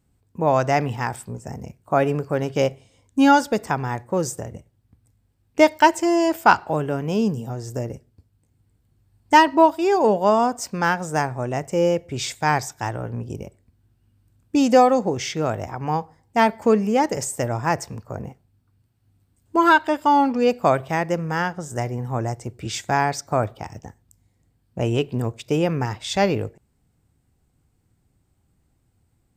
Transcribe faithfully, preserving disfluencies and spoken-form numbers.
با آدمی حرف میزنه. کاری میکنه که نیاز به تمرکز داره. دقت فعالانه‌ای نیاز داره. در باقی اوقات مغز در حالت پیشفرض قرار میگیره. بیدار و هوشیاره اما در کلیت استراحت میکنه. محققان روی کارکرد مغز در این حالت پیشفرض کار کردن و یک نکته محشری رو